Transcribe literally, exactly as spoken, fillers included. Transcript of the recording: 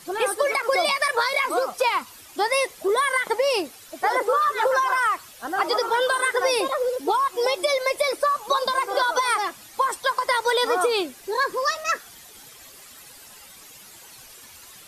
স্কুলটা খুললে এবার ভাইরাস ঢুকছে যদি খোলা রাখবি তাহলে সব খোলা রাখ আর যদি বন্ধ রাখবি ভোট মিছিল মিছিল সব বন্ধ রাখতে হবে স্পষ্ট কথা বলে দিছি তোরা সবাই না